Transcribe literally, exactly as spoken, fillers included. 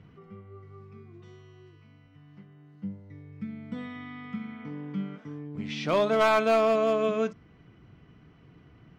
We shoulder our loads